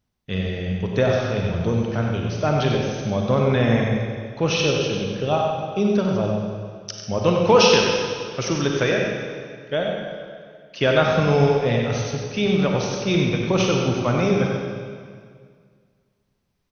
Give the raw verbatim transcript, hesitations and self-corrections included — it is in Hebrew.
פותח מועדון כאן בלוס אנג'לס, מועדון כושר שנקרא אינטרוול. מועדון כושר, חשוב לציין, כן? כי אנחנו עסוקים ועוסקים בכושר גופני